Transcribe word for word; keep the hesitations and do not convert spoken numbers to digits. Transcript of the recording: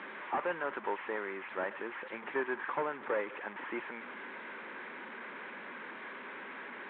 Other notable series writers included Colin Brake and Stephen